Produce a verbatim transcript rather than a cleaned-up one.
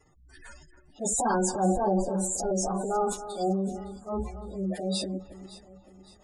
His sons were both masters of law and of immigration.